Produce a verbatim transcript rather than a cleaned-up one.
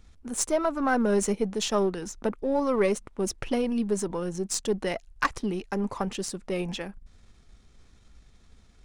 The stem of a mimosa hid the shoulders, but all the rest was plainly visible as it stood there, utterly unconscious of danger.